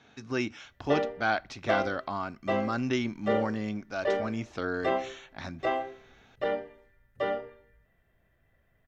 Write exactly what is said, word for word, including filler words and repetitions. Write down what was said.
put back together on Monday morning, the twenty-third, and